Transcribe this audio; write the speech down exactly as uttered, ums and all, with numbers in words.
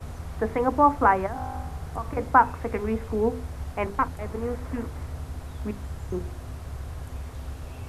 the Singapore Flyer, Orchid Park Secondary School, and Park Avenue Suites.